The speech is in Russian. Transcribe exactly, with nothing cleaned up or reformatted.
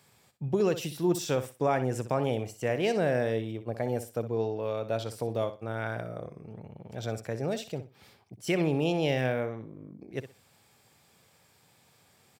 было чуть лучше в плане заполняемости арены, и наконец-то был даже солд-аут на женской одиночке. Тем не менее, это